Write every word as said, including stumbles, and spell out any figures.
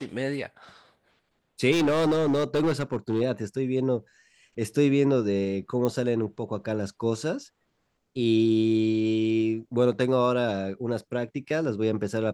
y media. Sí, no, no, no tengo esa oportunidad. Estoy viendo, estoy viendo de cómo salen un poco acá las cosas. Y bueno, tengo ahora unas prácticas, las voy a empezar a